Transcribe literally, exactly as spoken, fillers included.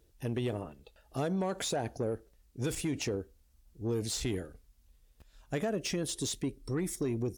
and beyond. I'm Mark Sackler. The future lives here. I got a chance to speak briefly with